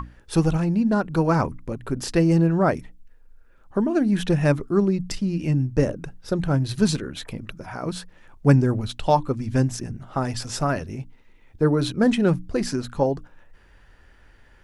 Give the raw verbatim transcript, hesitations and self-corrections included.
so that I need not go out, but could stay in and write. Her mother used to have early tea in bed. Sometimes visitors came to the house, when there was talk of events in high society. There was mention of places called